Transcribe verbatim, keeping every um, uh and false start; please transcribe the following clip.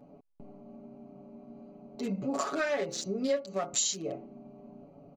Ты бухаешь? Нет вообще.